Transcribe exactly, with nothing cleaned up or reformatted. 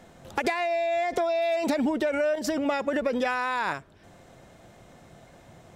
อาจารย์ตัวเองท่านผู้เจริญซึ่งมาด้วยปัญญา